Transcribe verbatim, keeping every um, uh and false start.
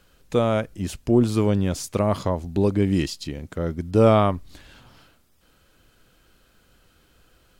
Это использование страха в благовестии, когда